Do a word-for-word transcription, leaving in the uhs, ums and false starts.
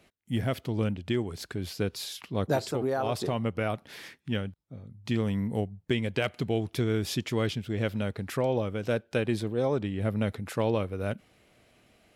you have to learn to deal with, because that's like that's we talked last time about, you know, uh, dealing or being adaptable to situations we have no control over. That that is a reality. You have no control over that.